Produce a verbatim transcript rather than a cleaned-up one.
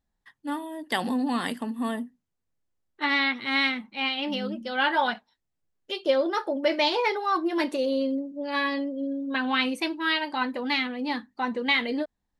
Nó trồng ở ngoài không thôi. À à à em Ừ. hiểu cái kiểu đó rồi. Cái kiểu nó cũng bé bé thôi đúng không, nhưng mà chị à, mà ngoài xem hoa ra còn chỗ nào nữa nhỉ, còn chỗ nào để lựa?